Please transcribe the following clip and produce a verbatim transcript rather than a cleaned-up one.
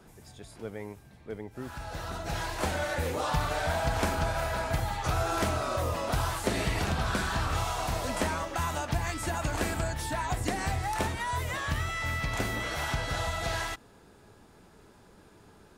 It's just living, living proof.